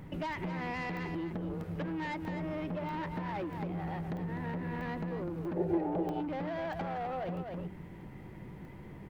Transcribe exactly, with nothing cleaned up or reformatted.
Aku